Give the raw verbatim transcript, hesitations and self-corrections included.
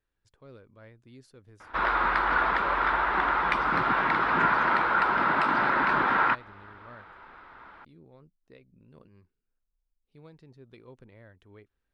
toilet by the use of his remark, "You won't take nothing." He went into the open air to wait